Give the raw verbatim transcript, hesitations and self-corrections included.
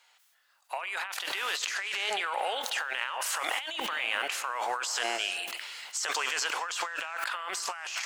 All you have to do is trade in your old turnout from any brand for a horse in need. Simply visit horseware dot com slash